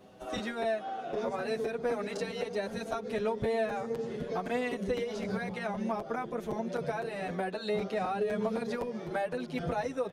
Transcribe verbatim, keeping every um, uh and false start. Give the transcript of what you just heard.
जो है हमारे सिर पे होनी चाहिए, जैसे सब खेलों पे है। हमें इनसे यही शिकवा है कि हम अपना परफॉर्म तो कर रहे हैं, मेडल लेके आ रहे हैं, मगर जो मेडल की प्राइस होती